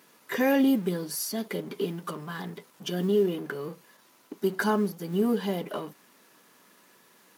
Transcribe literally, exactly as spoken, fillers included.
Curly Bill's second-in-command, Johnny Ringo, becomes the new head of